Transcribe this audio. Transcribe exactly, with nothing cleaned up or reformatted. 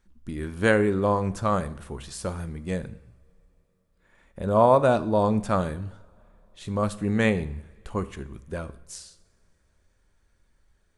be a very long time before she saw him again. And all that long time she must remain tortured with doubts.